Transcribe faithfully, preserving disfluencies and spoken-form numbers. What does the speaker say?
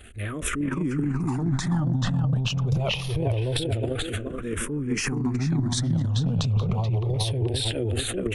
Now through you, the whole town reached without fear the loss of life. Therefore you shall not receive your liberty, but I will also bestow